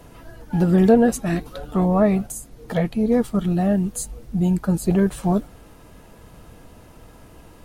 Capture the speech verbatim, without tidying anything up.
The Wilderness Act provides criteria for lands being considered for